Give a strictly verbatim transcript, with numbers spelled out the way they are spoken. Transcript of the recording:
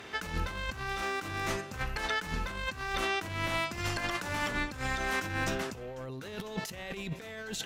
Four little teddy bears